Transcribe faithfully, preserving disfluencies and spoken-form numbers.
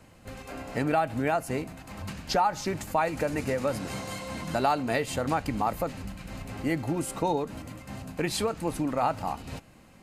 हेमराज मीणा से chargesheet file करने के एवज में दलाल महेश शर्मा की मार्फत ये घूसखोर रिश्वत वसूल रहा था।